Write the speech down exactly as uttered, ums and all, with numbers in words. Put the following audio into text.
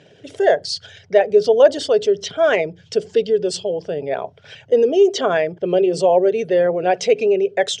fix that gives the legislature time to figure this whole thing out. In the meantime, the money is already there. We're not taking any extra